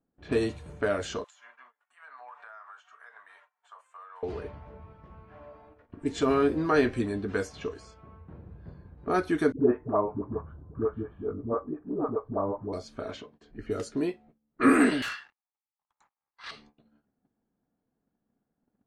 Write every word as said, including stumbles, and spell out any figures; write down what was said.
take fair shots. You do even more damage to enemy so further away, which are, in my opinion, the best choice. But you can take out the precision, but it's not as powerful as fair shot, if you ask me.